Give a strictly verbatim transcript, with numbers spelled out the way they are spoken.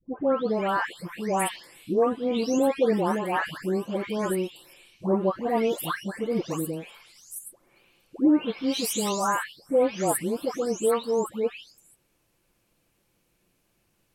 東部では昨夜よんじゅうミリメートルの雨が確認されており、今後さらに悪化する見込みです。ユンクチーフ首相は政府は迅速に情報を提供